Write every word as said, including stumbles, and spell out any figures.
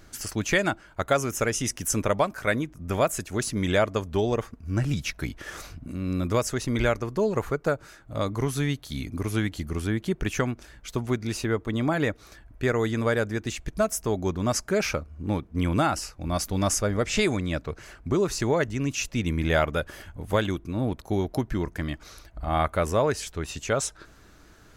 Случайно, оказывается, российский Центробанк хранит двадцать восемь миллиардов долларов наличкой. двадцать восемь миллиардов долларов — это грузовики, грузовики, грузовики. Причем, чтобы вы для себя понимали, первого января две тысячи пятнадцатого года у нас кэша, ну, не у нас, у нас-то у нас с вами вообще его нету, было всего один целых четыре десятых миллиарда валют, ну, вот купюрками. А оказалось, что сейчас